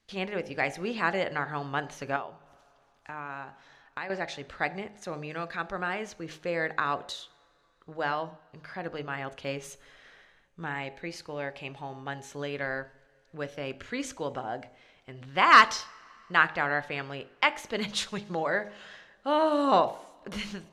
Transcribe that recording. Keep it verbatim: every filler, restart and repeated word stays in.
candid with you guys. We had it in our home months ago. Uh, I was actually pregnant, so immunocompromised. We fared out well, incredibly mild case. My preschooler came home months later with a preschool bug, and that knocked out our family exponentially more. Oh,